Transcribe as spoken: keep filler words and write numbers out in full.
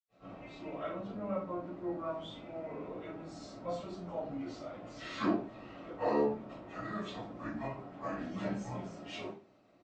So I want to know about the programs for against masters and computer science. Sure. Um, can I have some paper? Yes, yes, sure.